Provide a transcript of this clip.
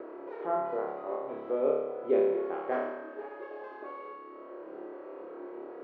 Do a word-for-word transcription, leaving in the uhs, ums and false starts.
ท่ามกลางภาวะเงินเฟ้อยังมีขากั้น